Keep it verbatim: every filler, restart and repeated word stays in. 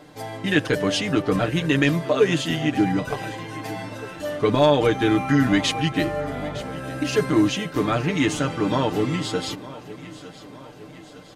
Il est très possible que Marie n'ait même pas essayé de lui en parler. Comment aurait-elle pu lui expliquer? Il se peut aussi que Marie ait simplement remis sa